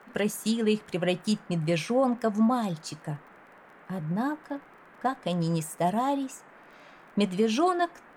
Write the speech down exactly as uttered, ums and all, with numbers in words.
просила их превратить медвежонка в мальчика. Однако, как они ни старались, медвежонок